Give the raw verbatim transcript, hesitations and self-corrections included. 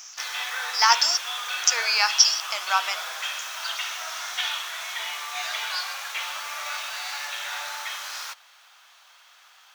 Ladoo, teriyaki, and ramen.